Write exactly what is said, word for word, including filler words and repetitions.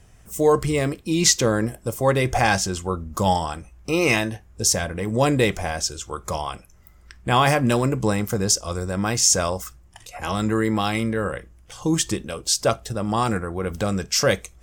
four p.m. Eastern, the four-day passes were gone, and the Saturday one-day passes were gone. Now, I have no one to blame for this other than myself. Calendar reminder or a Post-it note stuck to the monitor would have done the trick.